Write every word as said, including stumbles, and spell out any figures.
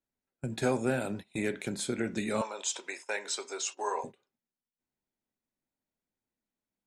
Until then, he had considered the omens to be things of this world.